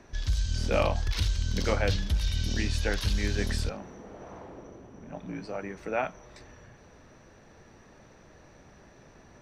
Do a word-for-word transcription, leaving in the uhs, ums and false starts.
So I'm gonna go ahead and restart the music so we don't lose audio for that.